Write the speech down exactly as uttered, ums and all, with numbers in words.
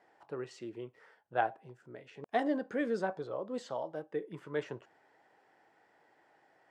after receiving that information. And in the previous episode, we saw that the information